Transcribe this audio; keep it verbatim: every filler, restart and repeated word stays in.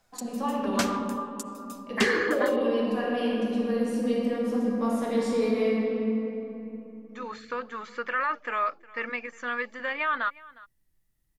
Di solito no. E quindi poi eventualmente ci potresti mettere, non so se possa piacere. Giusto, giusto. Tra l'altro, per me che sono vegetariana,